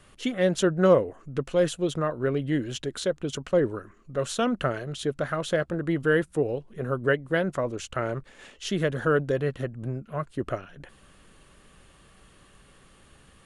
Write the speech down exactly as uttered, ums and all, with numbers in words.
She answered no, the place was not really used except as a playroom, though sometimes, if the house happened to be very full, in her great-grandfather's time, she had heard that it had been occupied.